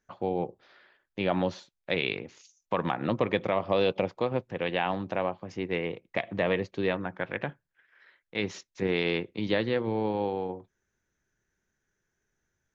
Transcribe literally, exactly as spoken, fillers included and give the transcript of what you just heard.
trabajo, digamos, eh, formal, ¿no? Porque he trabajado de otras cosas, pero ya un trabajo así de, ca- de haber estudiado una carrera. Este, y ya llevo